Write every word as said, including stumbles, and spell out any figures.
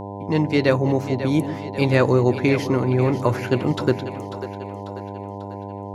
Begegnen wir der Homophobie in der Europäischen Union auf Schritt und Tritt.